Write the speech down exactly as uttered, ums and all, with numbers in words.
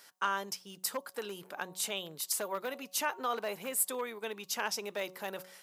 and he took the leap and changed. So we're going to be chatting all about his story. We're going to be chatting about kind of